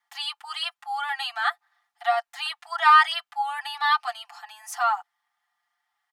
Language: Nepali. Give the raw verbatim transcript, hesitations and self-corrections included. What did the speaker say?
त्रिपुरी पूर्णिमा र त्रिपुरारी पूर्णिमा पनि भनिन्छ।